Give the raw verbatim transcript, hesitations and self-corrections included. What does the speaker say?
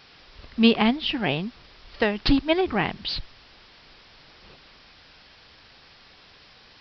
meandrin thirty milligrams.